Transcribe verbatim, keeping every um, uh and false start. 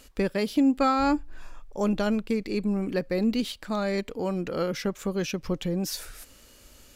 berechenbar. Und dann geht eben Lebendigkeit und äh, schöpferische Potenz